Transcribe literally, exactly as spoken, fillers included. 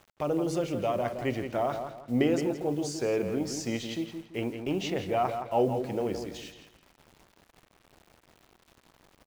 para nos ajudar a acreditar, mesmo quando o cérebro insiste em enxergar algo que não existe.